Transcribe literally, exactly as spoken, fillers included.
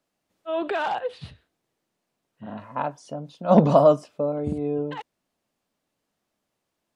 Oh gosh. I have some snowballs for you.